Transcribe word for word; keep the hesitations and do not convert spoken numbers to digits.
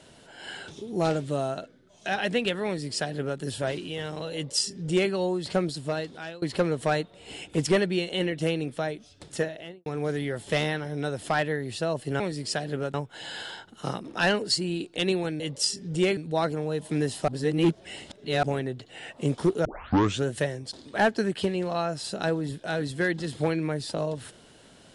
A lot of, uh, I think everyone's excited about this fight. You know, it's Diego always comes to fight. I always come to fight. It's going to be an entertaining fight to anyone, whether you're a fan or another fighter yourself. You know, everyone's excited about it. Um, I don't see anyone. It's Diego walking away from this fight. Was it neat? Yeah, disappointed, including uh, the fans. After the Kinney loss, I was I was very disappointed in myself.